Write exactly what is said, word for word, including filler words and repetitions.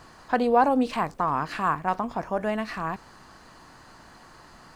พอดีว่าเรามีแขกต่อค่ะเราต้องขอโทษด้วยนะคะ